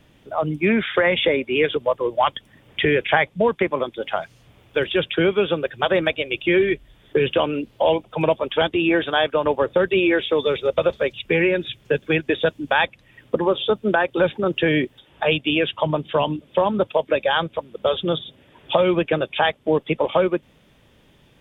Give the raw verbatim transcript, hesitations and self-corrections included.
on new, fresh ideas of what we want to attract more people into the town. There's just two of us on the committee, Mickey McHugh, who's done all coming up on twenty years, and I've done over thirty years, so there's a bit of experience that we'll be sitting back. But we're sitting back listening to ideas coming from, from the public and from the business, how we can attract more people, how we